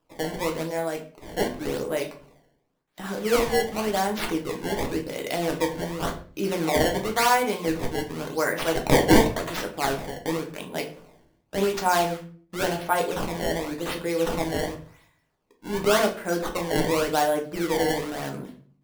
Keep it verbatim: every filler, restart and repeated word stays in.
and they're like, thank you, like, you don't just tell me that I'm stupid, you're stupid, and it becomes even more of a divide, and you're just making it worse. Like, that just applies to anything. Like, anytime you're in a fight with someone and you disagree with someone, you don't approach them as really by, like, belittling them